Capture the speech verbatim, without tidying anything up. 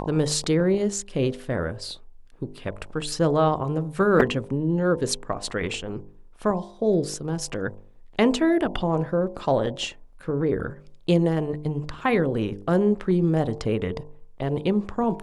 The mysterious Kate Ferris, who kept Priscilla on the verge of nervous prostration for a whole semester, entered upon her college career in an entirely unpremeditated and impromptu